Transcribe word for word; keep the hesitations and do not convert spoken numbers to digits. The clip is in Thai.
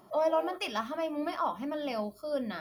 โอ๊ยรถมันติดแล้วทำไมมึงไม่ออกให้มันเร็วขึ้นน่ะ